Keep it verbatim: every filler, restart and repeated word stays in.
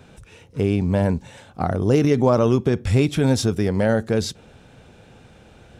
Amen. Our Lady of Guadalupe, patroness of the Americas,